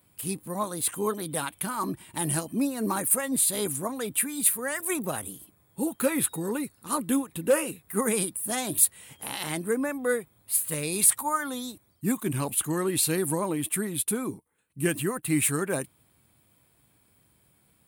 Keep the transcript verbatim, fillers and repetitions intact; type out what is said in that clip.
Keep Raleigh Squirrely dot com and help me and my friends save Raleigh trees for everybody. Okay, Squirrely, I'll do it today. Great, thanks. And remember, stay squirrely. You can help Squirrely save Raleigh's trees, too. Get your T-shirt at